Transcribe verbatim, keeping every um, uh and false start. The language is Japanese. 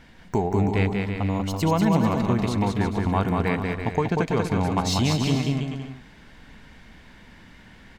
を生んで、あの必要はないものが届いてしまうということもあるので、まあ、こういった時はその、まあ、支援金